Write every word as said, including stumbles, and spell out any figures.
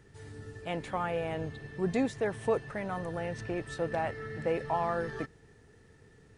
and try and reduce their footprint on the landscape so that they are the